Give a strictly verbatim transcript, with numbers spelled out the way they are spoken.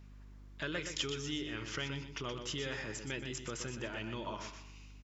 Alex Josey and Frank Cloutier has met this person that I know of.